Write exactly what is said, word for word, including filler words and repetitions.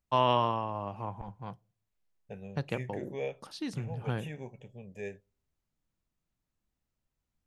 ああ、はあはあはあ。あの、だってやっ究ぱお極はかしいですもんね。日本がはい。中国と組んで